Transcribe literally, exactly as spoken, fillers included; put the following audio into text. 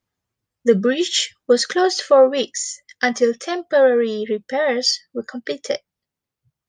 The bridge was closed for weeks until temporary repairs were completed.